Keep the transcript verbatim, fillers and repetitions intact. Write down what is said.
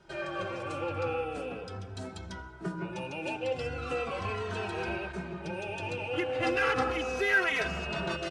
You cannot be serious!